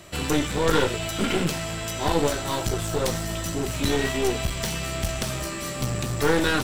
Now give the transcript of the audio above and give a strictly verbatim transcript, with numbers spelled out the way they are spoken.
to be part of it. All that awful stuff with you. Very nice